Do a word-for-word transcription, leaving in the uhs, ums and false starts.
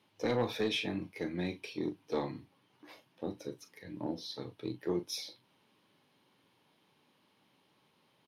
Television can make you dumb, but it can also be good.